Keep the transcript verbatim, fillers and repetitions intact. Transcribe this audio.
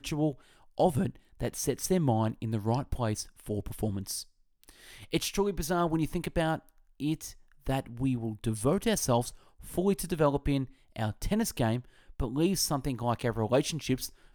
ritual of it that sets their mind in the right place for performance. It's truly bizarre when you think about it that we will devote ourselves fully to developing our tennis game, but leave something like our relationships